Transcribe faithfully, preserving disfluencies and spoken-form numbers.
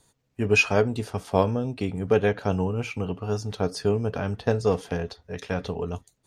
Wir beschreiben die Verformung gegenüber der kanonischen Repräsentation mit einem Tensorfeld, erklärte Ulla.